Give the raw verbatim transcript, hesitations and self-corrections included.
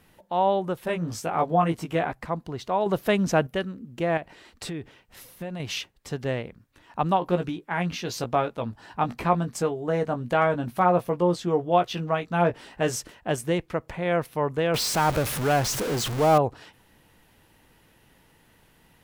all the things that I wanted to get accomplished, all the things I didn't get to finish today. I'm not going to be anxious about them. I'm coming to lay them down. And Father, for those who are watching right now, as, as they prepare for their Sabbath rest as well,